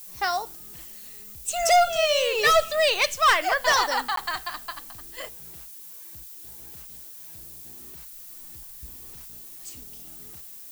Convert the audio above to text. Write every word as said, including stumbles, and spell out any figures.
Help. Tukey! No, three. It's fine. We're building.